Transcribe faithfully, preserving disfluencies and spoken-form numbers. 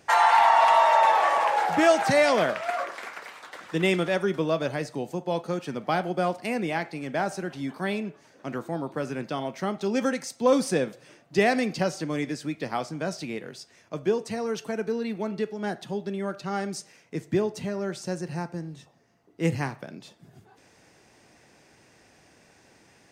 Bill Taylor. The name of every beloved high school football coach in the Bible Belt and the acting ambassador to Ukraine under former President Donald Trump delivered explosive, damning testimony this week to House investigators. Of Bill Taylor's credibility, one diplomat told the New York Times, if Bill Taylor says it happened, it happened.